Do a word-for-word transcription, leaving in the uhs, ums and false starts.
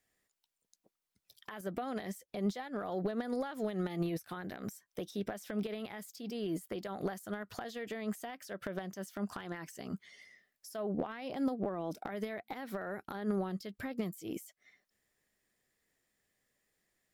As a bonus, in general, women love when men use condoms. They keep us from getting S T Ds. They don't lessen our pleasure during sex or prevent us from climaxing. So why in the world are there ever unwanted pregnancies?